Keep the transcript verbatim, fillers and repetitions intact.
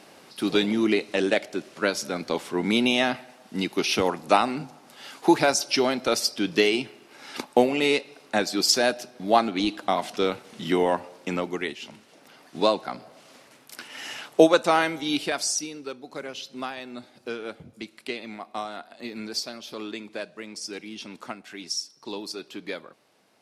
to the newly elected President of Romania, Nicu Șordan, who has joined us today only, as you said, one week after your inauguration. Welcome. Over time, we have seen the Bucharest Nine uh, became uh, an essential link that brings the region countries closer together.